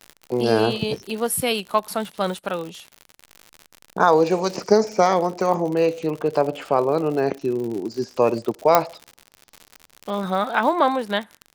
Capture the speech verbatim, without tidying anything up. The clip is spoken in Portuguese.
É. E, e você aí, qual que são os planos pra hoje? Ah, hoje eu vou descansar. Ontem eu arrumei aquilo que eu tava te falando, né? Que o- os stories do quarto. Aham, arrumamos, né?